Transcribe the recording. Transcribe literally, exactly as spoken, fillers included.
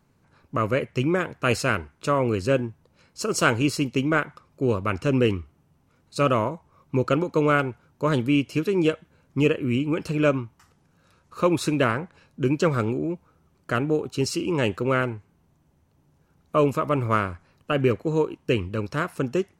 bảo vệ tính mạng tài sản cho người dân, sẵn sàng hy sinh tính mạng của bản thân mình. Do đó, một cán bộ công an có hành vi thiếu trách nhiệm như đại úy Nguyễn Thanh Lâm không xứng đáng đứng trong hàng ngũ cán bộ chiến sĩ ngành công an. Ông Phạm Văn Hòa, đại biểu Quốc hội tỉnh Đồng Tháp phân tích.